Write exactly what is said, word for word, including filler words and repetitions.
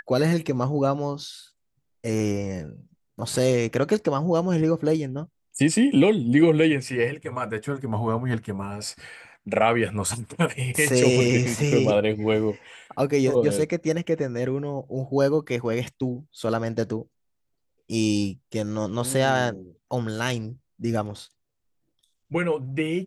¿Cuál es el que más jugamos? Eh, no sé, creo que el que más jugamos es League of Legends, ¿no? Sí, sí, LOL, League of Legends, sí, es el que más, de hecho, el que más jugamos y el que más rabias nos han de hecho, porque Sí, es un hijo de sí. madre juego. Aunque yo, yo sé Joder. que tienes que tener uno, un juego que juegues tú, solamente tú, y que no, no sea Uh. online, digamos. Bueno, de